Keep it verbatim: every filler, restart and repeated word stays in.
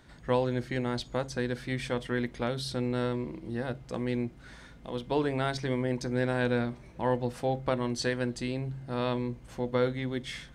rolled in a few nice putts, I hit a few shots really close, and um, yeah, I mean, I was building nicely momentum. Then I had a horrible four putt on seventeen um, for bogey, which